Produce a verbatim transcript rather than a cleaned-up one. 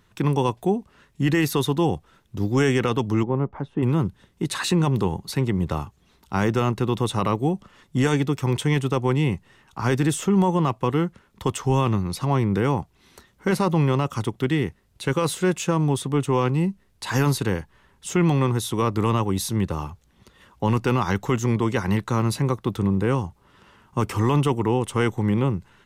느끼는 것 같고 일에 있어서도 누구에게라도 물건을 팔 수 있는 이 자신감도 생깁니다. 아이들한테도 더 잘하고 이야기도 경청해 주다 보니 아이들이 술 먹은 아빠를 더 좋아하는 상황인데요. 회사 동료나 가족들이 제가 술에 취한 모습을 좋아하니 자연스레 술 먹는 횟수가 늘어나고 있습니다. 어느 때는 알코올 중독이 아닐까 하는 생각도 드는데요. 어, 결론적으로 저의 고민은